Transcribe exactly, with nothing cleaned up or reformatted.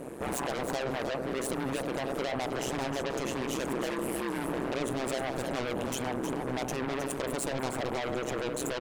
Skala falowa, jest to biblioteka, która ma też najnowocześniejsze tutaj rozwiązania technologiczne. Inaczej mówiąc, profesor na Harvardzie czy w